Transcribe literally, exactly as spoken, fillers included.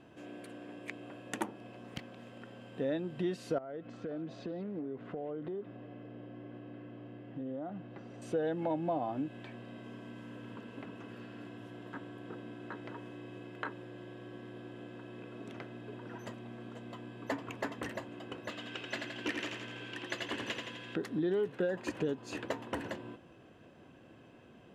Then this side, same thing, we fold it here, same amount. Little back stitch.